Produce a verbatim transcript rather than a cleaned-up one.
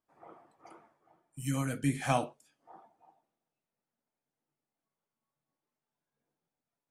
You're a big help.